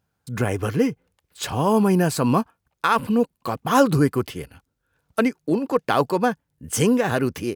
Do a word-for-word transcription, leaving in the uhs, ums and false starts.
ड्राइभरले छ महिनासम्म आफ्नो कपाल धोएको थिएन अनि उनको टाउकोमा झिँगाहरू थिए।